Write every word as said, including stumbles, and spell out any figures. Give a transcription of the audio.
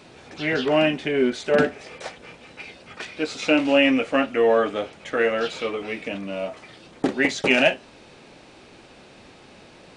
We are going to start disassembling the front door of the trailer so that we can uh, reskin it.